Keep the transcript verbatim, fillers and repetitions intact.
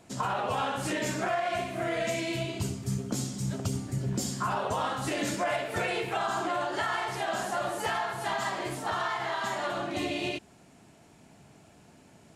I want to break free. I want to break free from your lies. You're so self-satisfied, I don't need.